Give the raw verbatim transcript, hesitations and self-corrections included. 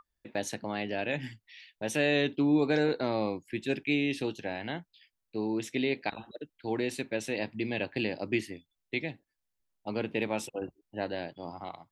पैसा कमाए जा रहे हैं। वैसे तू अगर फ्यूचर की सोच रहा है ना, तो इसके लिए एक काम कर, थोड़े से पैसे एफडी में रख ले अभी से। ठीक है, अगर तेरे पास ज्यादा है तो हाँ।